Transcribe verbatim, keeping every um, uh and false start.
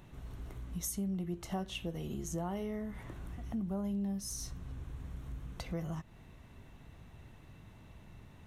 You seem to be touched with a desire and willingness to relax.